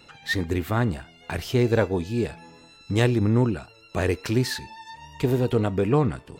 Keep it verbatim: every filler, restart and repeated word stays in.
συντριβάνια, αρχαία υδραγωγεία, μια λιμνούλα, παρεκκλήση και βέβαια τον αμπελώνα του,